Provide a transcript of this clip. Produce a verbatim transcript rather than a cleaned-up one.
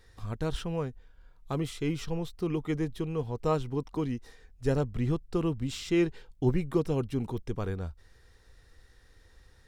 হাঁটার সময় আমি সেই সমস্ত লোকেদের জন্য হতাশ বোধ করি যারা বৃহত্তর বিশ্বের অভিজ্ঞতা অর্জন করতে পারে না।